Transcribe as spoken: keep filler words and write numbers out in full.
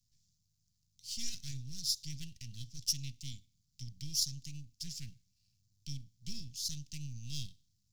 Here I was given an opportunity to do something different, to do something more.